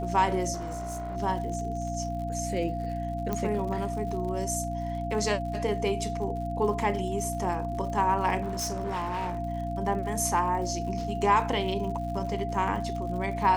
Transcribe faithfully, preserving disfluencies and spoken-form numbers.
várias vezes, várias vezes. Sei. Não sei foi como. uma, não foi duas. Eu já tentei, tipo, colocar lista, botar alarme no celular, mandar mensagem, ligar pra ele enquanto ele tá, tipo, no mercado